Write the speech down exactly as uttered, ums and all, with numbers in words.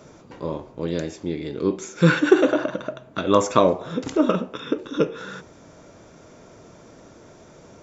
oh oh ya it's me again !oops! I lost count